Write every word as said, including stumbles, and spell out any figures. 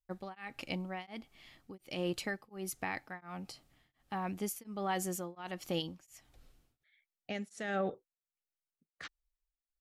are black and red with a turquoise background. Um, this symbolizes a lot of things. And so